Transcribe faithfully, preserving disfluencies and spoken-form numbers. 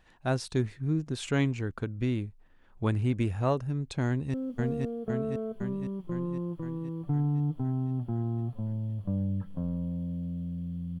as to who the stranger could be, when he beheld him turn in, turn in, turn in, turn in, turn in, turn in, turn in, turn in, turn in.